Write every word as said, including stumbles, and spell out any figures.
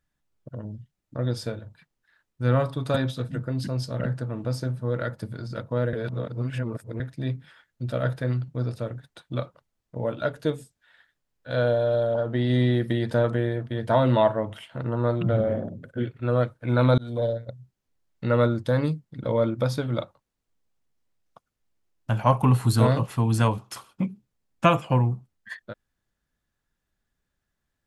آه، راجل سالك. There are two types of reconnaissance are active and passive where active is acquiring information directly interacting with the target. لا، هو الأكتف آه بي بيتا بي بيتعاون مع الراجل، إنما ال إنما إنما ال إنما التاني اللي هو الباسيف لا. الحوار كله في وزو... ها في وزوت ثلاث حروف.